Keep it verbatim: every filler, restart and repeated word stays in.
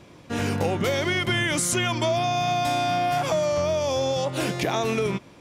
Oh baby, be a symbol. Can't lose.